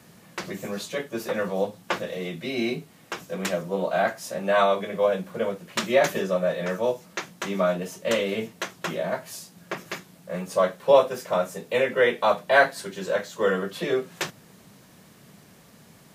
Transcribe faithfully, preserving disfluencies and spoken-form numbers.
we can restrict this interval to A, B. Then we have little x, and now I'm going to go ahead and put in what the P D F is on that interval, b minus a dx. And so I pull out this constant, integrate up x, which is x squared over two,